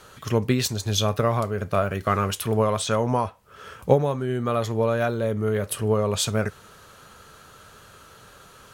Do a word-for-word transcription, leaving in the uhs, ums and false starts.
kun sulla on business, niin saat rahavirtaa eri kanavista. Sulla voi olla se oma, oma myymälä, sulla voi olla jälleenmyyjät, sulla voi olla se verkko.